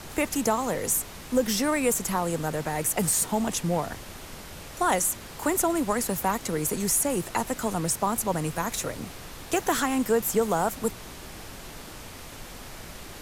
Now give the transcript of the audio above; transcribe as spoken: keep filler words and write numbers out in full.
fifty dollars, luxurious Italian leather bags, and so much more. Plus, Quince only works with factories that use safe, ethical, and responsible manufacturing. Get the high-end goods you'll love with